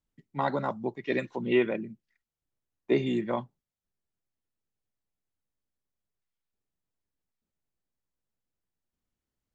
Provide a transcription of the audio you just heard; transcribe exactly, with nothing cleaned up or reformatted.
uma água na boca querendo comer, velho. Terrível.